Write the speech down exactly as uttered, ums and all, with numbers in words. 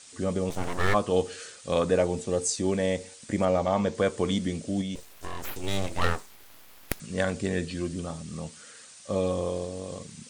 Prima abbiamo parlato uh, della consolazione prima alla mamma e poi a Polibio, in cui neanche nel giro di un anno. Uh,